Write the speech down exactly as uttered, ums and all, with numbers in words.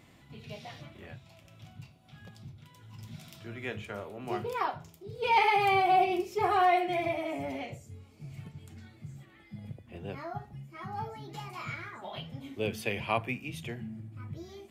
Did you get that one? Yeah. Do it again, Charlotte. One more. Take it out. Yay, Charlotte! And then, how, how will we get it out? Liv, say Happy Easter.